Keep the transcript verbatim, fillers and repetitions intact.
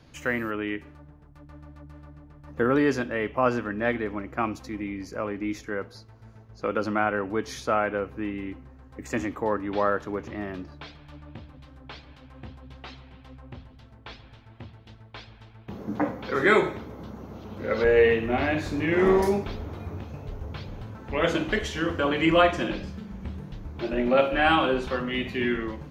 strain relief. There really isn't a positive or negative when it comes to these L E D strips, so it doesn't matter which side of the extension cord you wire to which end. There we go. We have a nice new fluorescent fixture with L E D lights in it. The thing left now is for me to